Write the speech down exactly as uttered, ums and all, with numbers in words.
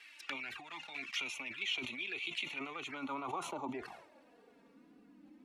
Pełne pół roku przez najbliższe dni Lechici trenować będą na własnych obiektach.